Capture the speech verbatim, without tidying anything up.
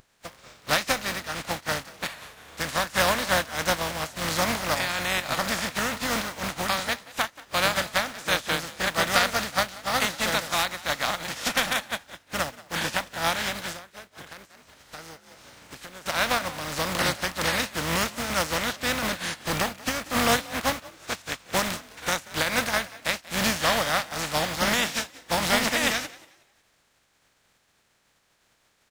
Leichtathletik anguckt halt, den fragt er auch nicht halt, Alter, warum hast du eine Sonnenbrille auf? Ja, nee, da kommt die Security und, und holt dich weg, zack, oder? Und entfernt ist das schön. System, weil du einfach die falsche Frage stellst. Ich hinterfrage es ja gar nicht. Genau, und ich habe gerade eben gesagt, halt, du kannst, also, ich finde es albern, ob man eine Sonnenbrille trägt oder nicht. Wir müssen in der Sonne stehen, damit das Produkt hier zum Leuchten kommt. Und das blendet halt echt wie die Sau, ja? Also warum soll ich, warum soll ich denn jetzt